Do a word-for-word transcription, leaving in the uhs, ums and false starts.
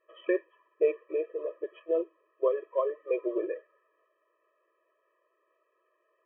strip takes place in a fictional world called Meguiwille.